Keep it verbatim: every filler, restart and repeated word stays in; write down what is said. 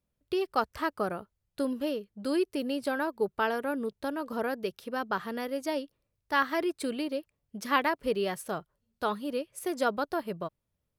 ଗୋଟିଏ କଥା କର, ତୁମ୍ଭେ ଦୁଇ ତିନି ଜଣ ଗୋପାଳର ନୂତନ ଘର ଦେଖିବା ବାହାନାରେ ଯାଇ ତାହାରି ଚୁଲିରେ ଝାଡ଼ା ଫେରିଆସ, ତହିଁରେ ସେ ଜବତ ହେବ ।